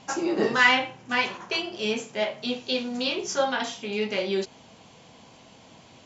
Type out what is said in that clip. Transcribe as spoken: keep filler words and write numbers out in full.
My my thing is that if it means so much to you that you